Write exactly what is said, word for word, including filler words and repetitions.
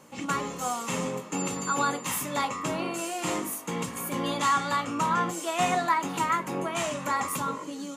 Michael, I wanna kiss you like Prince, sing it out like Marvin Gaye, like Hathaway, write a song for you.